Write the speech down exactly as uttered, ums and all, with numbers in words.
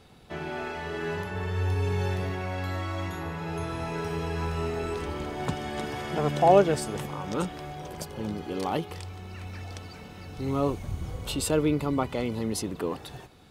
I've apologised to the farmer, explained what you like. And well, she said we can come back anytime to see the goat.